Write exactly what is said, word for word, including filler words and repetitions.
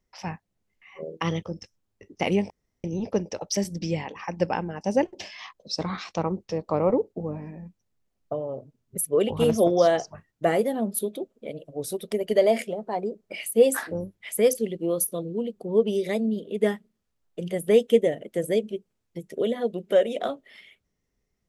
فانا كنت تقريبا يعني كنت obsessed بيها لحد بقى ما اعتزل. بصراحة احترمت قراره و... اه بس بقول لك ايه، وخلاص ما كنتش هو بسمع. بعيدا عن صوته، يعني هو صوته كده كده لا خلاف عليه، احساسه مم. احساسه اللي بيوصله لك وهو بيغني، ايه ده؟ انت ازاي كده؟ انت ازاي بت... بتقولها بالطريقه